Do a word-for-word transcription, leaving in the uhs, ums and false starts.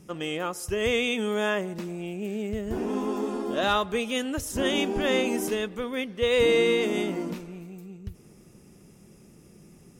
Me, I'll stay right here. I'll be in the same place every day.